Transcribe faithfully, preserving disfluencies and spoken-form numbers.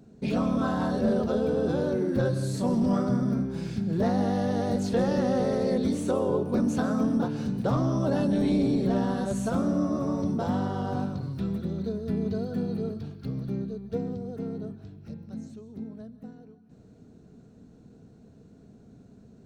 Gens malheureux, leçon-moi, let's feliz au quem samba, dans la nuit la samba.